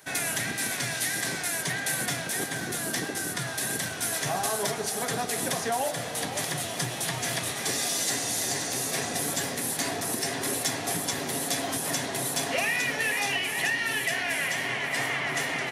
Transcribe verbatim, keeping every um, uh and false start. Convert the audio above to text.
あ、残り少なくなってきてますよ。